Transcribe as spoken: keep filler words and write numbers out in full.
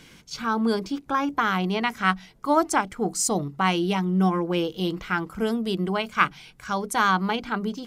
ชาวเมืองที่ใกล้ตายเนี่ยนะคะก็จะถูกส่งไปยังนอร์เวย์เองทางเครื่องบินด้วยค่ะเขาจะไม่ทำพิธี